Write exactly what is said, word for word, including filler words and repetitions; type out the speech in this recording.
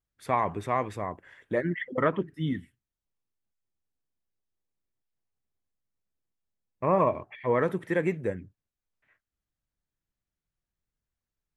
صعب صعب صعب، لان خبراته كتير. اه حواراته كتيره جدا.